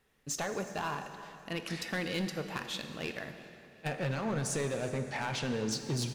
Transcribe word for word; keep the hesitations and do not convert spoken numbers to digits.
Start with that, and it can turn into a passion later. And I want to say that I think passion is is